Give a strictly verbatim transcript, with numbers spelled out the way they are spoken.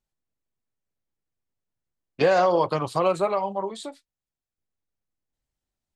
يا هو كانوا في هلا زرع عمر ويوسف.